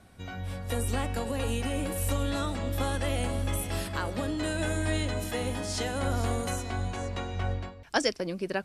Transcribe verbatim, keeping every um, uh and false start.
Feels like I waited so long for this. I wonder if it shows. Azért vagyunk itt